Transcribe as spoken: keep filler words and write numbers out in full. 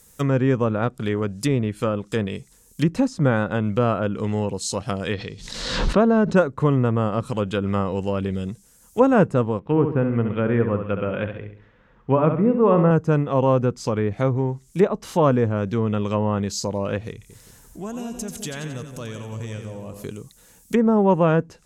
مريض العقل والدين فألقني لتسمع أنباء الأمور الصحائح، فلا تأكلن ما أخرج الماء ظالما، ولا تبغ قوتا من غريض الذبائح، وأبيض أماتا أرادت صريحه لأطفالها دون الغواني الصرائح، ولا تفجعن الطير وهي غوافل بما وضعت